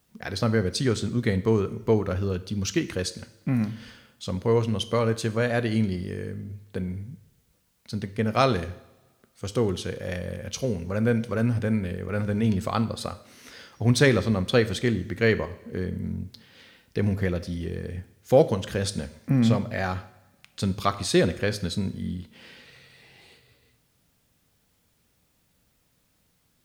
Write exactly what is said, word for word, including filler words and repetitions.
ja, det er snart ved at være ti år siden, udgav en bog, bog der hedder De Måske Kristne, mm. som prøver sådan at spørge lidt til, hvad er det egentlig, øh, den, sådan den generelle forståelse af, af troen, hvordan, den, hvordan, har den, øh, hvordan har den egentlig forandret sig. Og hun taler sådan om tre forskellige begreber, øh, dem hun kalder de øh, forgrundskristne, mm. som er sådan praktiserende kristne, sådan i